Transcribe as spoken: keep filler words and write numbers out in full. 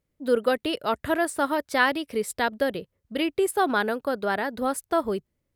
ଦୁର୍ଗଟି ଅଠର ଶହ ଚାରି ଖ୍ରୀଷ୍ଟାବ୍ଦରେ ବ୍ରିଟିଶମାନଙ୍କ ଦ୍ୱାରା ଧ୍ୱସ୍ତ ହୋଇ